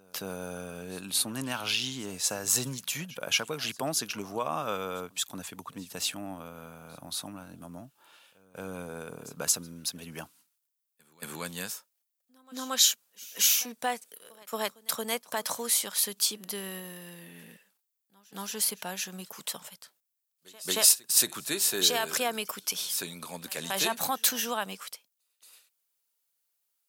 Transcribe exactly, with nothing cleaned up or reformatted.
euh, son énergie et sa zénitude. À chaque fois que j'y pense et que je le vois, euh, puisqu'on a fait beaucoup de méditation euh, ensemble à des moments, euh, bah, ça, me, ça me fait du bien. Et vous, Agnès ? Non, moi, je, je suis pas, pour être honnête, pas trop sur ce type de... Non, je sais pas, je m'écoute, en fait. Mais j'ai, s'écouter, c'est... J'ai appris à m'écouter. C'est une grande qualité. Enfin, j'apprends toujours à m'écouter.